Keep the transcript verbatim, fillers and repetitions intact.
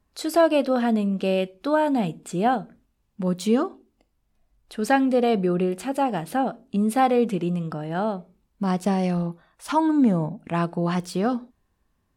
추석에도 하는 게 또 하나 있지요. 뭐지요? 조상들의 묘를 찾아가서 인사를 드리는 거요. 맞아요. 성묘라고 하지요.